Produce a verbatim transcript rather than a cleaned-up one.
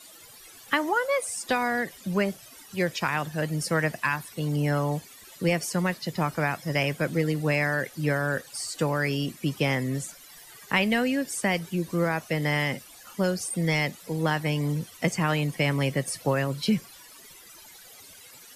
I want to start with your childhood and sort of asking you, we have so much to talk about today, but really where your story begins. I know you've said you grew up in a close-knit, loving Italian family that spoiled you.